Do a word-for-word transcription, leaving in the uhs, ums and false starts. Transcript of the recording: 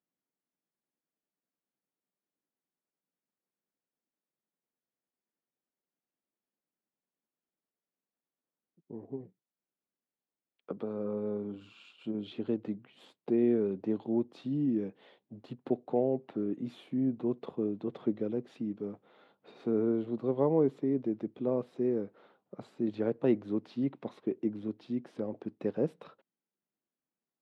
Mmh mh. Ah bah, je j'irai déguster, heu, des rôtis, heu, d'hippocampes, heu, issus d'autres, d'autres galaxies. Bah, ce je voudrais vraiment essayer des des plats assez, heu, assez, je dirais pas exotiques parce que exotique, c'est un peu terrestre,